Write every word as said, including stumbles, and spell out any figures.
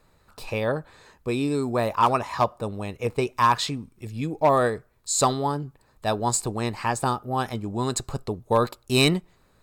care. But either way, I want to help them win. If they actually, if you are someone that wants to win, has not won, and you're willing to put the work in